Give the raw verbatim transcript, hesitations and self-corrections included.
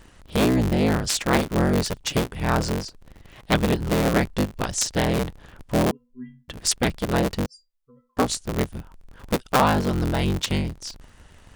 Here and there are straight rows of cheap houses, evidently erected by staid, broad speculators from across the river, with eyes on the main chance.